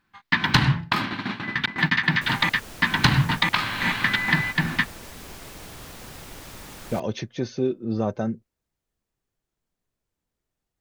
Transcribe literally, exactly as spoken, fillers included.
Ya açıkçası zaten